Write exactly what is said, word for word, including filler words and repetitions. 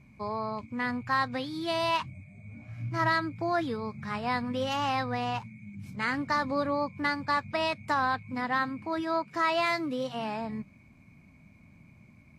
Oh, nangka baye. Narampuyo kayang diewe. Nangka buruk, nangka petot. Narampuyo kayang dien.